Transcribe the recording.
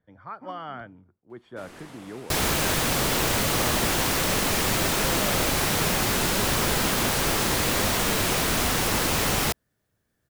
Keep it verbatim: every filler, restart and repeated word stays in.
Hotline, which uh, could be yours.